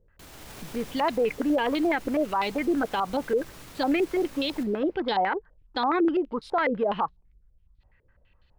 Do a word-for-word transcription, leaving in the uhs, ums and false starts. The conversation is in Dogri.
जिसलै बेकरी आह्ले ने अपने वायदे दे मताबक समें सिर केक नेईं पजाया तां मिगी गुस्सा आई गेआ हा।